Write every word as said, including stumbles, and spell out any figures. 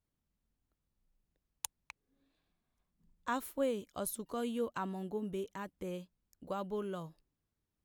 Afuê ɔsukɔ yô a mɔngɔ́ mbe átɛ, gwábólɔ.